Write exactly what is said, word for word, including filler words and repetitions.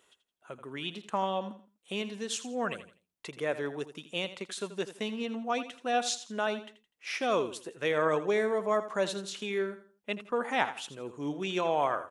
Agreed, Tom, and this warning, together with the antics of the thing in white last night, shows that they are aware of our presence here and perhaps know who we are.